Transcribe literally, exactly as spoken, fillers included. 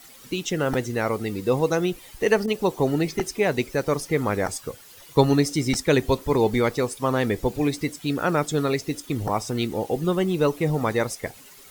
týčená medzinárodnými dohodami, teda vzniklo komunistické a diktatorské Maďarsko. Komunisti získali podporu obyvateľstva najmä populistickým a nacionalistickým hlásaním o obnovení Veľkého Maďarska.